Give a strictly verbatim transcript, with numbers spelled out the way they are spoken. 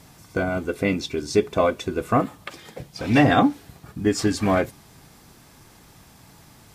uh, the fence just zip tied to the front. So now this is my